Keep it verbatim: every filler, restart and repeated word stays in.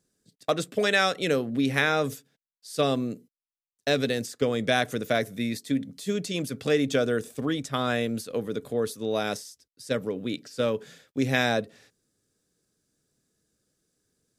I'll just point out, you know, we have some evidence going back for the fact that these two two teams have played each other three times over the course of the last several weeks. So we had